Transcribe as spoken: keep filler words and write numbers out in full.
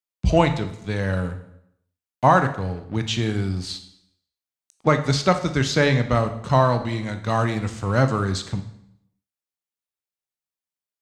point of their article, which is like the stuff that they're saying about Carl being a guardian of forever is com-